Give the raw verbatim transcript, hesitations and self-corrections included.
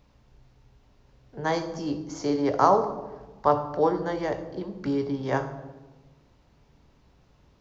найди сериал подпольная империя